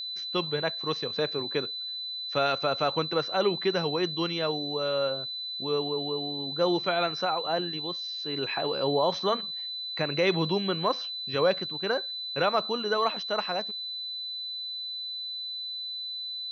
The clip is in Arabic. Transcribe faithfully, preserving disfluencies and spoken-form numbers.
ستوب هناك في روسيا وسافر وكده. ف... ف... فكنت بساله كده هو ايه الدنيا و... و... و... وجو فعلا ساعه. قال لي بص الح... هو اصلا كان جايب هدوم من مصر، جواكت وكده، رمى كل ده وراح اشترى حاجات